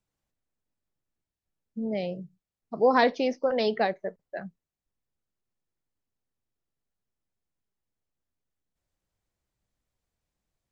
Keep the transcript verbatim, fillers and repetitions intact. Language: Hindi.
नहीं, वो हर चीज को नहीं काट सकता।